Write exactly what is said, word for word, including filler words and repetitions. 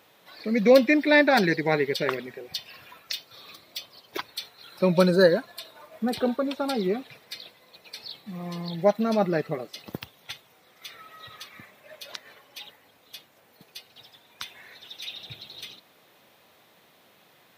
तुम्ही दोन तीन क्लायंट आणले होते पालिका साहेबांनी त्याला. कंपनीचा आहे का? नाही कंपनीचा नाही आहे, वतनामधला आहे थोडासा.